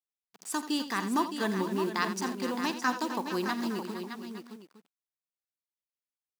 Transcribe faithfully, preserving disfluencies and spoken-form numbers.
Sau khi cán mốc gần một nghìn tám trăm ki lô mét cao tốc vào cuối năm hai nghìn không trăm